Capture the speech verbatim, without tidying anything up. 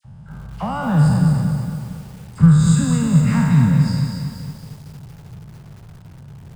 Honesty. Pursuing happiness.